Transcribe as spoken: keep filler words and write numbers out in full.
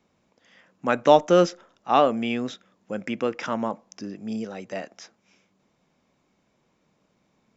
my daughters are amused when people come up to me like that